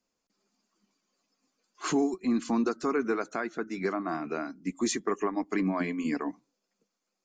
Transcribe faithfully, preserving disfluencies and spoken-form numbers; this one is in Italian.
Fu in fondatore della taifa di Granada, di cui si proclamò primo emiro.